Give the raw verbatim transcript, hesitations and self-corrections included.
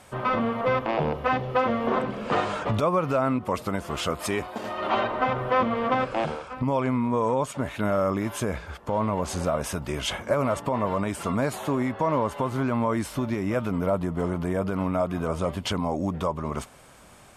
Dobar dan, poštovani slušalci. Molim, osmeh na lice ponovo se zavesa diže. Evo nas ponovo na istom mestu i ponovo vas pozdravljamo iz studija jedan Radio Beograda jedan u nadi da vas zatičemo u dobrom raspoloženju.